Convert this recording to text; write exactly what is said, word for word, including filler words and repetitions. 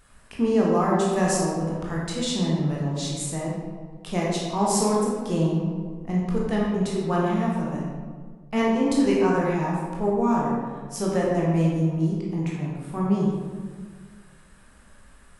"Make me a large vessel with a partition in the middle," she said. "Catch all sorts of game and put them into one half of it, and into the other half pour water, so that there may be meat and drink for me."